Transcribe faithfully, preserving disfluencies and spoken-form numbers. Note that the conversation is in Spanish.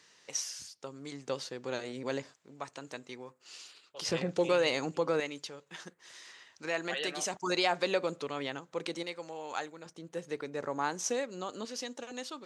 Es dos mil doce por ahí, igual es bastante antiguo. Ok, Quizás un poco ok. de, un poco de nicho. Vaya, Realmente no. quizás podrías verlo con tu novia, ¿no? Porque tiene como algunos tintes de, de romance. No, no sé si entra en eso,